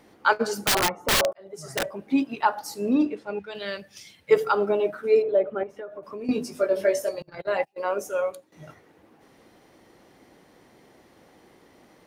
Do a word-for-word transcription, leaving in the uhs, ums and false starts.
I'm just by myself, and this is like completely up to me if I'm gonna if I'm gonna create like myself a community for the first time in my life, you know. So yeah.